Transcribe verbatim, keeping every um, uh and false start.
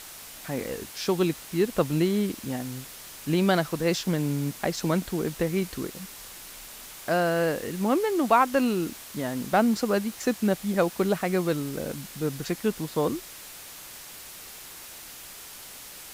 حي... شغل كتير. طب ليه يعني ليه ما ناخدهاش من حيث ما انتوا ابتغيتوا يعني. آه المهم انه بعد ال... يعني بعد المسابقة دي كسبنا فيها وكل حاجة بال... ب... بفكرة وصال.